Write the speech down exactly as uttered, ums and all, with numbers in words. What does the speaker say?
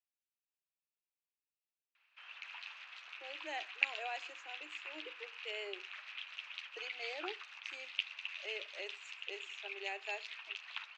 Pois é, não, eu acho isso um absurdo, porque primeiro que esses, esses familiares acham que